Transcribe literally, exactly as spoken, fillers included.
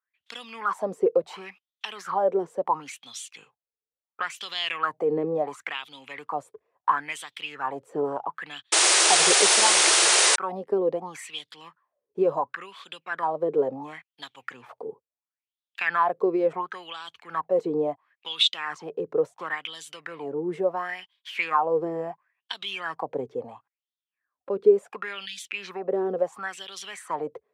Promnula jsem si oči a rozhlédla se po místnosti. Plastové rolety neměly správnou velikost a nezakrývaly celá okna, takže i právě pronikalo denní světlo, jeho pruh dopadal vedle mě na pokrývku. Kanárkově žlutou látku na peřině, polštáři i prostěradle zdobily růžové, fialové a bílé koprytiny. Potisk byl nejspíš vybrán ve snaze rozveselit